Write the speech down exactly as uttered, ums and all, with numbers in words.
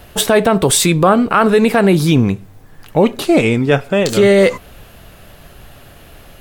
πώς θα ήταν το σύμπαν αν δεν είχαν γίνει. Οκ, okay, ενδιαφέρον. Και